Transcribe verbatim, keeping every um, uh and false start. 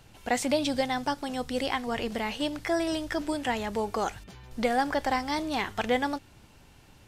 Presiden juga nampak menyopiri Anwar Ibrahim keliling kebun raya Bogor. Dalam keterangannya, Perdana Menteri